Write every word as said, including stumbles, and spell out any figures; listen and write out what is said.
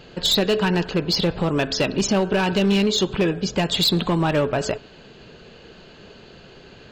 შედაგანათლების რეფორმებზე, ისაუბრა ადამიანის უფლებების დაცვის მდგომარეობაზე.